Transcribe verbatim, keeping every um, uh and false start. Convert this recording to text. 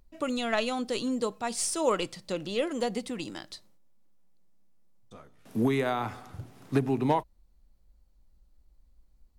për një rajon të Indo-paqësorit të lirë nga detyrimet. We are liberal democracy.